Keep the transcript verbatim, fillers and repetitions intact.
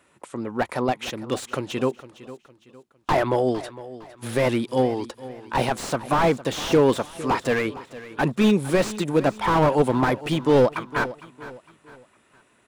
from the recollection thus conjured up. I am old, very old. I have survived the shows of flattery, and being vested with a power over my people, am apt